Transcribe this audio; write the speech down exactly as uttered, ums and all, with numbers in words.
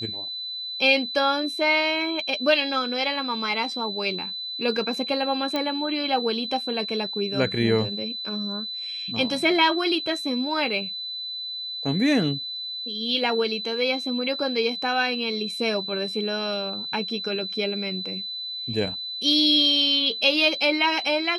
Continúa. Entonces, eh, bueno, no, no era la mamá, era su abuela. Lo que pasa es que la mamá se le murió y la abuelita fue la que la La cuidó, ¿me crió. entendés? Ajá. No. Entonces la abuelita se muere. También. Sí, la abuelita de ella se murió cuando ella estaba en el liceo, por decirlo aquí coloquialmente. Ya. Y ella, él la, él la